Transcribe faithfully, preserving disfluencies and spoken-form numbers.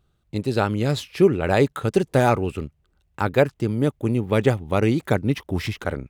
انتظامیہس چُھ لڑایہِ خٲطرٕ تیار روزُن اگر تِم مےٚ کُنہِ وجہ ورٲیی کڑنٕچ کوٗشش کرن۔